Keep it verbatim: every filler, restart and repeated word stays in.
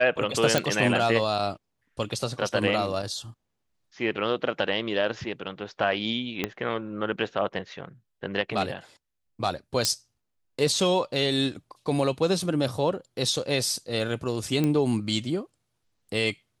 de Porque pronto estás en, en acostumbrado adelante a, porque estás acostumbrado trataré, a eso. si de pronto trataré de mirar si de pronto está ahí, es que no, no le he prestado atención, tendría que Vale, mirar. vale. Pues eso, el, como lo puedes ver mejor, eso es eh, reproduciendo un vídeo. eh,